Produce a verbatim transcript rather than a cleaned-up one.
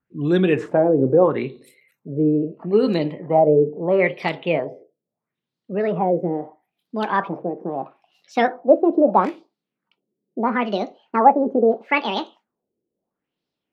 limited styling ability, the movement that a layered cut gives really has uh, more options for its layer. So this section is done. Not hard to do. Now working into the front area.